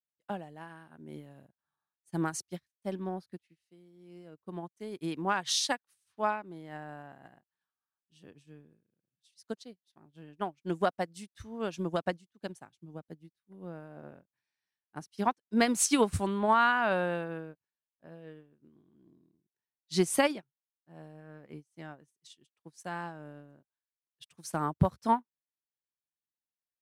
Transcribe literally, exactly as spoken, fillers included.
Oh là là, mais heu, ça m'inspire tellement ce que tu fais, heu, commenter et moi à chaque fois, mais heu, je je je suis scotchée. Enfin, je non, je ne vois pas du tout, heu, je me vois pas du tout comme ça. Je me vois pas du tout, heu, inspirante, même si au fond de moi, heu, hem, j'essaye, heu et c'est un je je trouve ça, heu, je trouve ça important.